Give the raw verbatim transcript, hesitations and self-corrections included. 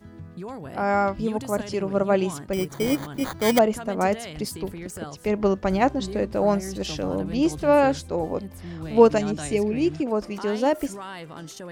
В его квартиру ворвались полицейские, чтобы арестовать преступника. Теперь было понятно, что это он совершил убийство, что вот, вот они все улики, вот видеозапись.